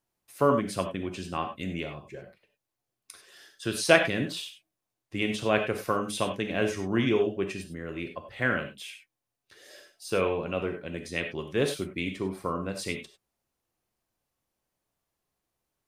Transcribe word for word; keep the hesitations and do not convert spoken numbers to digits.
affirming something which is not in the object. So second, the intellect affirms something as real, which is merely apparent. So another an example of this would be to affirm that Saint